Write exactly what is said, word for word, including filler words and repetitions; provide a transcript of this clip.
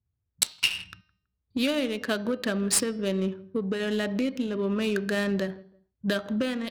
Yoweri Kaguta Museveni obedo ladit lobo me Uganda dok bene